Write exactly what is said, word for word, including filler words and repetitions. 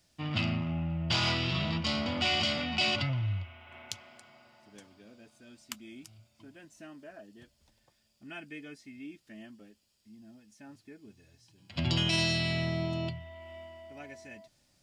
there we go. That's the O C D. So it doesn't sound bad. It, I'm not a big O C D fan, but you know, it sounds good with this. But like I said,